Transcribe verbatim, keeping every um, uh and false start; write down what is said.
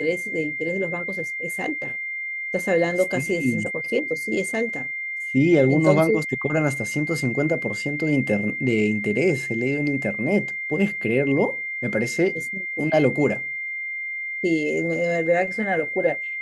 interés, de interés de los bancos es, es alta. Estás hablando casi de Sí, sesenta por ciento, sí, es alta. sí, algunos Entonces, bancos te cobran hasta ciento cincuenta por ciento de, inter- de interés, he leído en internet. ¿Puedes creerlo? Me parece es una locura. Sí, de verdad que es una locura.